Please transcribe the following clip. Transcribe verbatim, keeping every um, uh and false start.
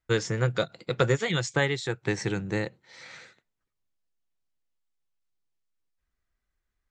そうですね。なんか、やっぱデザインはスタイリッシュだったりするんで、